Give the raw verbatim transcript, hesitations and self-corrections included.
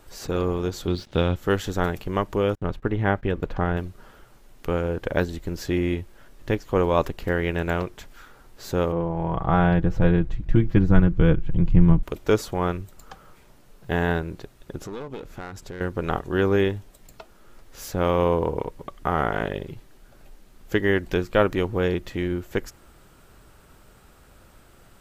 So this was the first design I came up with, and I was pretty happy at the time, but as you can see, it takes quite a while to carry in and out. So I decided to tweak the design a bit and came up with this one, and it's a little bit faster, but not really. So I figured there's got to be a way to fix